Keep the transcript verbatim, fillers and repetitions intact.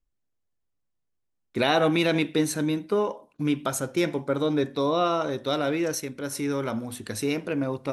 Claro, mira, mi pensamiento, mi pasatiempo, perdón, de toda, de toda la vida siempre ha sido la música. Siempre me ha gustado